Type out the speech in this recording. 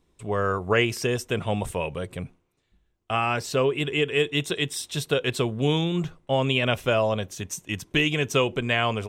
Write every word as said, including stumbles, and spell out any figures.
were racist and homophobic, and uh, so it, it it it's it's just a it's a wound on the N F L, and it's it's it's big and it's open now, and there's